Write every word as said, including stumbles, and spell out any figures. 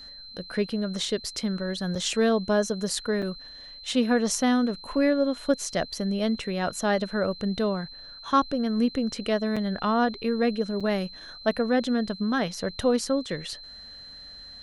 The creaking of the ship's timbers and the shrill buzz of the screw. She heard a sound of queer little footsteps in the entry outside of her open door, hopping and leaping together in an odd, irregular way, like a regiment of mice or toy soldiers.